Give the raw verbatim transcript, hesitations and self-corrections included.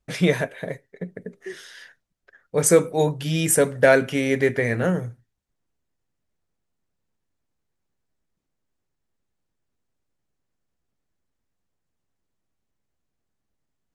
यार वो सब वो घी सब डाल के ये देते हैं ना।